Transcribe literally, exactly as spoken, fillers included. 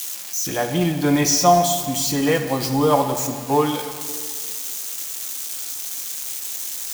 C'est la ville de naissance du célèbre joueur de football